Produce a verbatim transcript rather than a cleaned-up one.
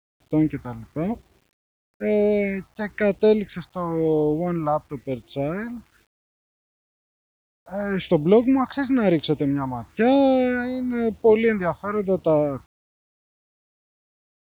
και τα λοιπά. Ε, και κατέληξα στο One Laptop Per Child. Ε, στο blog μου αξίζει να ρίξετε μια ματιά, είναι πολύ ενδιαφέροντα τα